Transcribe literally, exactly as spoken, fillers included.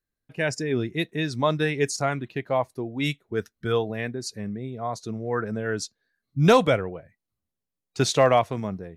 Podcast Daily. It is Monday. It's time to kick off the week with Bill Landis and me, Austin Ward, and there is no better way to start off a Monday